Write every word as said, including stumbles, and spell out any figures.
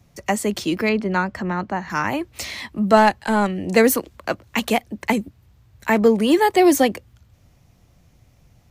S A Q grade did not come out that high, but um there was a, I get I I believe that there was like